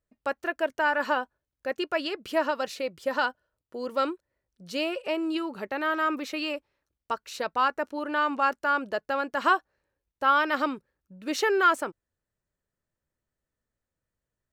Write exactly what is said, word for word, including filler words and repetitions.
पत्रकर्तारः कतिपयेभ्यः वर्षेभ्यः पूर्वं जे एन् यू घटनानां विषये पक्षपातपूर्णां वार्तां दत्तवन्तः, तान् अहं द्विषन् आसम्।